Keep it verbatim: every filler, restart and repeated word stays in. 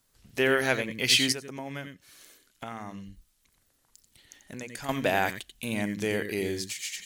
they're having issues at the moment. Um, and they come back, and there is